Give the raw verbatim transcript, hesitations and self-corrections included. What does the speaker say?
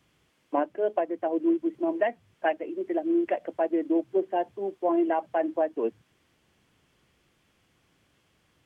Maka pada tahun dua ribu sembilan belas, kadar ini telah meningkat kepada dua puluh satu perpuluhan lapan peratus.